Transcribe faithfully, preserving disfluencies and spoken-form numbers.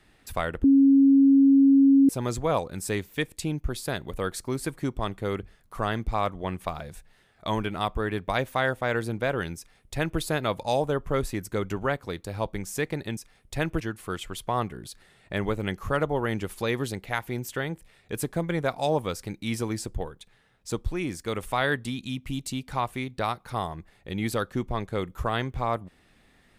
It's fire department some as well and save fifteen percent with our exclusive coupon code crime pod fifteen. Owned and operated by firefighters and veterans, ten percent of all their proceeds go directly to helping sick and injured ten percent first responders. And with an incredible range of flavors and caffeine strength, it's a company that all of us can easily support. So please go to fire dept coffee dot com and use our coupon code crime pod.